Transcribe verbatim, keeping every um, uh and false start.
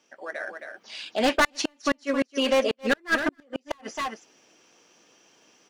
order. order. And if by chance once you receive it, if you're not completely satisfied,